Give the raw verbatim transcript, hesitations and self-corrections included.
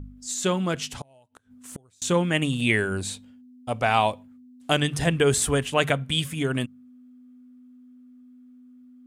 so much talk for so many years about a Nintendo Switch, like a beefier Nintendo